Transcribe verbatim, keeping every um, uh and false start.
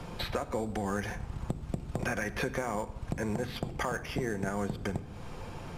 stucco board that I took out, and this part here now has been